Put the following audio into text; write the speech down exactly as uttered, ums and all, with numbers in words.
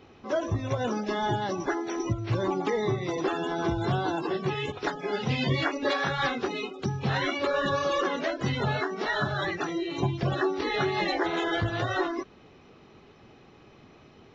Darsi wannan dangena Dulibin nasi Ayo darsi wannan dangena